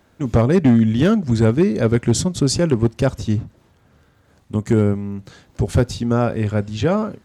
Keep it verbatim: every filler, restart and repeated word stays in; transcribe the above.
Nous parler du lien que vous avez avec le centre social de votre quartier. Donc, euh, pour Fatima et Radija,